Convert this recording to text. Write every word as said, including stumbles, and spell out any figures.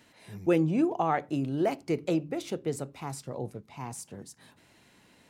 Mm-hmm. When you are elected, a bishop is a pastor over pastors.